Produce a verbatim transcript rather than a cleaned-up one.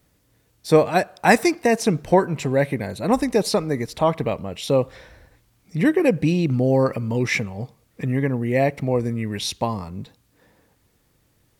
So I, I think that's important to recognize. I don't think that's something that gets talked about much. So you're going to be more emotional and you're going to react more than you respond.